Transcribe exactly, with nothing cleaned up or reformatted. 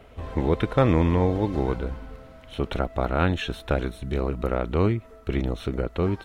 Вот и канун Нового года. С утра пораньше старец с белой бородой принялся готовить